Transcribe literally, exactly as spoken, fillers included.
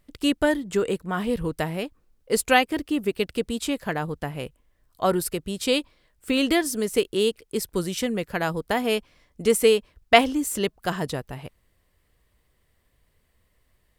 Keeper, جو ایک ماہر ہوتا ہے، اسٹرائیکر کی وکٹ کے پیچھے کھڑا ہوتا ہے اور اس کے پیچھے فیلڈرز میں سے ایک اس پوزیشن میں کھڑا ہوتا ہے جسے پہلی سلپ کہا جاتا ہے۔